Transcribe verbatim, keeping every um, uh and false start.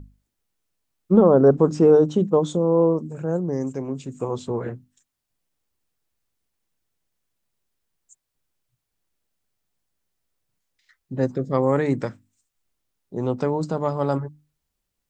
No, el de por sí es chistoso, realmente muy chistoso, eh. De tu favorita. ¿Y no te gusta Bajo la Mesa?